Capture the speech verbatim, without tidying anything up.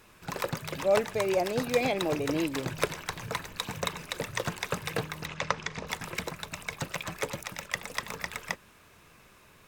Golpe de anillo en el molinillo.